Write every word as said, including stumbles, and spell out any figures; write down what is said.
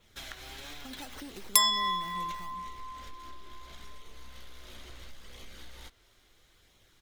Contact is well known in my hometown.